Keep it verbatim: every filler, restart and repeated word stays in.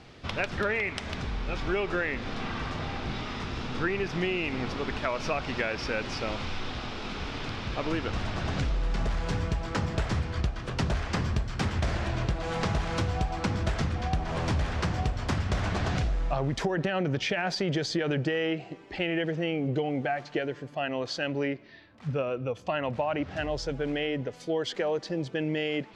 That's green. That's real green. Green is mean, is what the Kawasaki guy said, so I believe it. Uh, we tore it down to the chassis just the other day, painted everything, going back together for final assembly. The, the final body panels have been made, the floor skeleton's been made.